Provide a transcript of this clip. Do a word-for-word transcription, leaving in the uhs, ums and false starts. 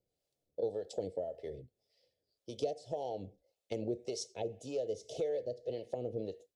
over a twenty-four hour period. He gets home, and with this idea, this carrot that's been in front of him, that